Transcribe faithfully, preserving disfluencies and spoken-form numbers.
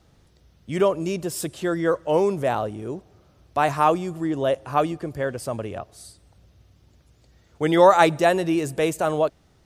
You don't need to secure your own value by how you relate, how you compare to somebody else. When your identity is based on what